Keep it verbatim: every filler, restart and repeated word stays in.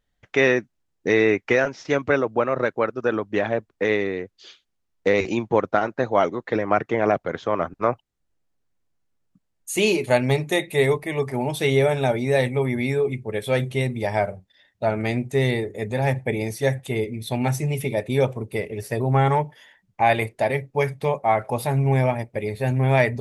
Que eh, quedan siempre los buenos recuerdos de los viajes eh, eh, importantes o algo que le marquen a las personas, ¿no? Sí, realmente creo que lo que uno se lleva en la vida es lo vivido y por eso hay que viajar. Realmente es de las experiencias que son más significativas porque el ser humano, al estar expuesto a cosas nuevas, experiencias nuevas, es